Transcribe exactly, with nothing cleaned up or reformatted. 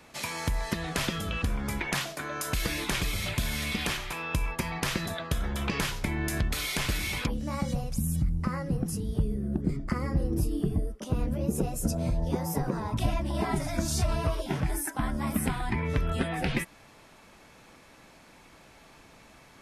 Read my lips, I'm into you, I'm into you, can't resist, you're so hot, get me out of the shade, the spotlight's on, you